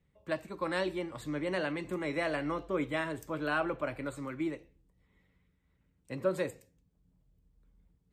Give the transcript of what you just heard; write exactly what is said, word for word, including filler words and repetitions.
platico con alguien o se me viene a la mente una idea, la anoto y ya después la hablo para que no se me olvide. Entonces,